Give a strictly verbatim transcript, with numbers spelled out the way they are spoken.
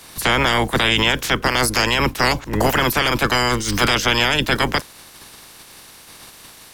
na Ukrainie. Czy pana zdaniem to głównym celem tego wydarzenia i tego